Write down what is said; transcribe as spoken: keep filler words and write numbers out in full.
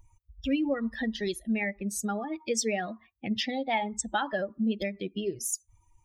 Three warm countries, American Samoa, Israel, and Trinidad and Tobago, made their debuts.